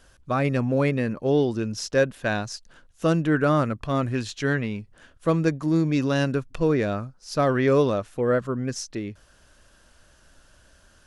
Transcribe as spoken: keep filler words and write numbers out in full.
Wainamoinen, old and steadfast, thundered on upon his journey from the gloomy land of Pohja, Sariola forever misty.